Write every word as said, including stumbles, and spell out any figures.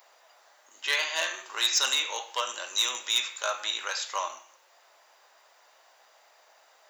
Jayhem recently opened a new Beef Galbi restaurant.